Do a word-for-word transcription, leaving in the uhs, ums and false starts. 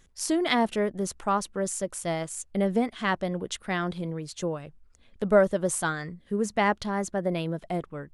Soon after this prosperous success, an event happened which crowned Henry's joy, the birth of a son, who was baptized by the name of Edward.